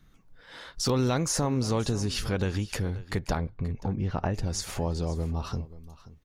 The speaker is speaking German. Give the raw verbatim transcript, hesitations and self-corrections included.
So langsam sollte sich Friederike Gedanken um ihre Altersvorsorge machen.